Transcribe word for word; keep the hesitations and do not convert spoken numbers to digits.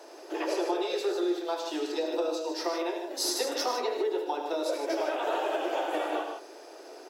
So my New Year's resolution last year was to get a personal trainer. Still trying to get rid of my personal trainer.